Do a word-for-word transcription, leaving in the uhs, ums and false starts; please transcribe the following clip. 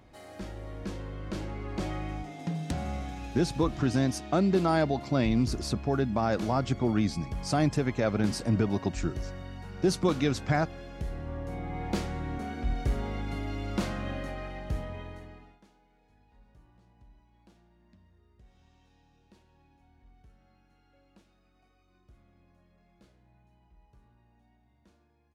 This book presents undeniable claims supported by logical reasoning, scientific evidence, and biblical truth. This book gives path.